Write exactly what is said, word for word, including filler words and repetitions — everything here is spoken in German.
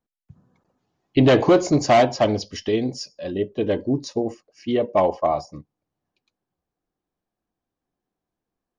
In der kurzen Zeit seines Bestehens erlebte der Gutshof vier Bauphasen.